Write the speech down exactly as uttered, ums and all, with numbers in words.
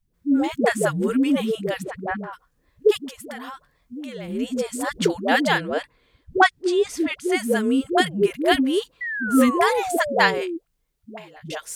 मैं तसव्वुर भी नहीं कर सकता था कि किस तरह गिलहरी जैसा छोटा जानवर पच्चीस फीट से जमीन पर गिरकर भी जिंदा रह सकता है। पहला शख्स।